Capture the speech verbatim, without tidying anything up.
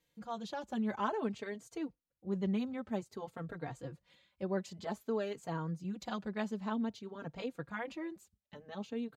can call the shots on your auto insurance too with the Name Your Price tool from Progressive. It works just the way it sounds. You tell Progressive how much you want to pay for car insurance, and they'll show you